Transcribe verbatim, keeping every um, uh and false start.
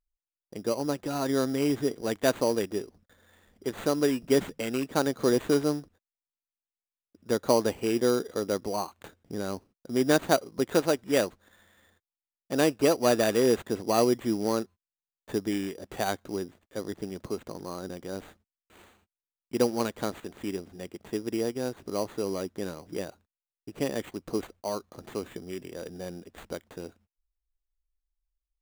and go, oh my God, you're amazing. Like, that's all they do. If somebody gets any kind of criticism, they're called a hater or they're blocked, you know? I mean, that's how, because, like, yeah, and I get why that is, because why would you want to be attacked with everything you post online, I guess? You don't want a constant feed of negativity, I guess, but also, like, you know, yeah, you can't actually post art on social media and then expect to